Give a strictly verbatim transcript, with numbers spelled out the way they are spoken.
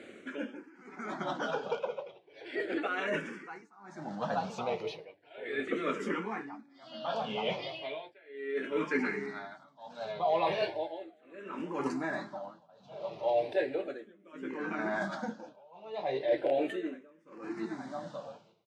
但係第三位小妹妹係唔知咩叫長咁。你知唔知我全部係人嚟㗎？嘢係咯，即係好證明誒香港嘅。唔係我諗咧，我我曾經諗過用咩嚟代替長江？即係如果佢哋誒，我諗一係誒鋼之鍊金術裏邊係金術。